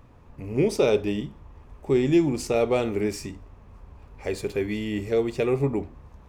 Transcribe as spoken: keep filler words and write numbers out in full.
Musa dey koye lewru Saban resi hayso tawi hewɓe caloto ɗum